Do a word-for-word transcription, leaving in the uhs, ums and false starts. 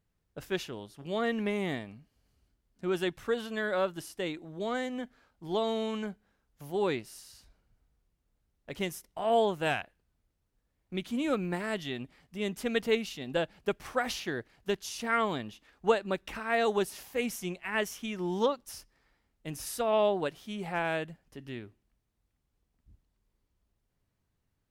officials, one man who is a prisoner of the state, one lone voice against all of that. I mean, can you imagine the intimidation, the, the pressure, the challenge, what Micaiah was facing as he looked and saw what he had to do?